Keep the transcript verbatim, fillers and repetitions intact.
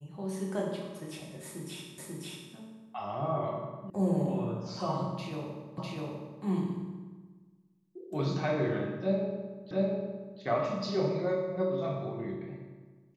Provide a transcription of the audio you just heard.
或是更久之前的事情事情呢？嗯，我好久久，嗯。我是台北人，但但只要去基隆应该应该不算国旅诶。